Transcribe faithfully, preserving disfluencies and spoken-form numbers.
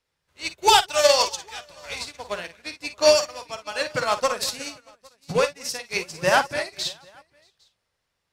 Y cuatro. Se queda tocadísimo con el crítico. No va a palmaré, pero la torre sí. Buen disengage de Apex.